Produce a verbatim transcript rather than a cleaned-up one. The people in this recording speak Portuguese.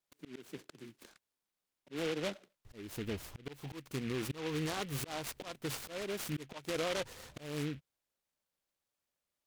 devia ser trinta. Não é verdade? É isso, Adolfo. Adolfo Guto nos Não Alinhados, às quartas-feiras e a qualquer hora em